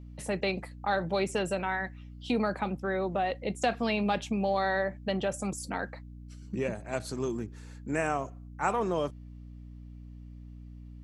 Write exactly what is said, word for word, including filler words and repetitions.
I think our voices and our humor come through, but it's definitely much more than just some snark. Yeah, absolutely. Now, I don't know if